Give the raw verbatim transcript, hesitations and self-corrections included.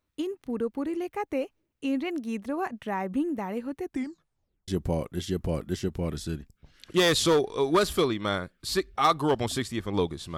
ᱤᱧ ᱯᱩᱨᱟᱹᱯᱩᱨᱤ ᱞᱮᱠᱟᱛᱮ ᱤᱧᱨᱮᱱ ᱜᱤᱫᱽᱨᱟᱹᱣᱟᱜ ᱰᱨᱟᱭᱵᱷᱤᱝ ᱫᱟᱲᱮ ᱦᱚᱛᱮᱛᱮ This your part. This your part. This your part of the city. Yeah, so uh, West Philly, man. I grew up on sixtieth and Locust, man.